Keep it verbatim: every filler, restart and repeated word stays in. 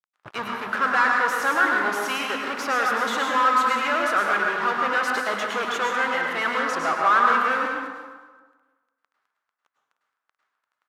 If you can come back this summer, you will see that Pixar's Mission Logs videos are going to be helping us to educate children and families about rendezvous,